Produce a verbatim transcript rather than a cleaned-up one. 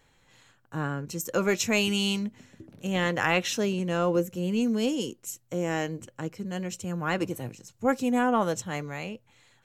um, just overtraining. And I actually, you know, was gaining weight, and I couldn't understand why, because I was just working out all the time, right?